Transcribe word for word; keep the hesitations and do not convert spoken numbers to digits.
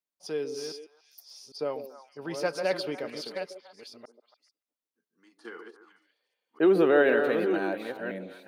is so it resets next week. I'm assuming. Me too. It was a very entertaining match. I mean,